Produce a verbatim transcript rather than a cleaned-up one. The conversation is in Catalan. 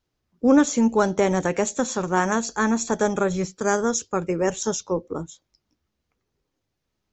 Una cinquantena d'aquestes sardanes han estat enregistrades per diverses cobles.